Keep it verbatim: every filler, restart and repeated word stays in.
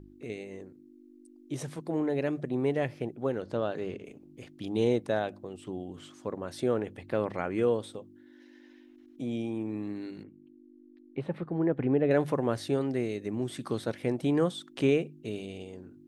Eh, y esa fue como una gran primera... gen- Bueno, estaba de Spinetta con sus formaciones, Pescado Rabioso. Y mm, esa fue como una primera gran formación de, de músicos argentinos que... eh,